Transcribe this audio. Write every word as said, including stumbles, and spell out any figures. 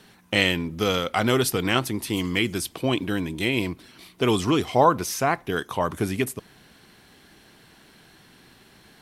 And the I noticed the announcing team made this point during the game that it was really hard to sack Derek Carr because he gets the